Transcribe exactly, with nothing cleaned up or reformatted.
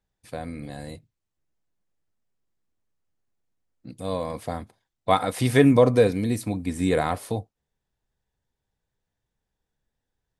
فاهم يعني. اه فاهم. وع- في فيلم برضه يا زميلي اسمه الجزيرة، عارفه؟